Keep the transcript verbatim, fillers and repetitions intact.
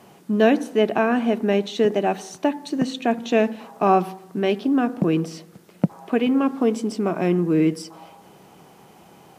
Note that I have made sure that I've stuck to the structure of making my points, putting my points into my own words,